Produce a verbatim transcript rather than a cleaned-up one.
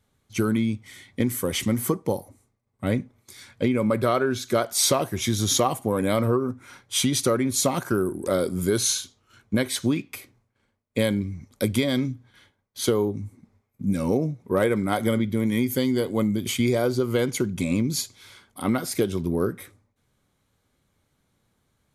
journey in freshman football, right? And, you know, my daughter's got soccer. She's a sophomore now, and her she's starting soccer uh, this next week. And again, so no, right? I'm not going to be doing anything that when she has events or games, I'm not scheduled to work.